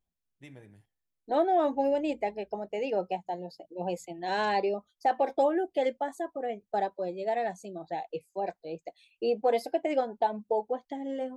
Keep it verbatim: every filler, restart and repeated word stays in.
Dime, dime. No, no, muy bonita, que como te digo, que hasta los, los escenarios, o sea, por todo lo que él pasa por el- para poder llegar a la cima, o sea, es fuerte, ¿viste? Y por eso que te digo, tampoco estás lejos